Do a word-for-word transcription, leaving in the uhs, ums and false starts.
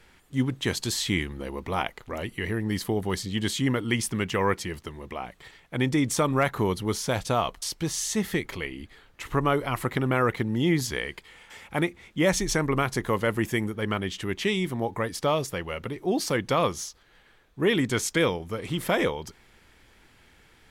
you would just assume they were black, right? You're hearing these four voices, you'd assume at least the majority of them were black. And indeed, Sun Records was set up specifically to promote African-American music. And it, yes, it's emblematic of everything that they managed to achieve and what great stars they were, but it also does really distill that he failed.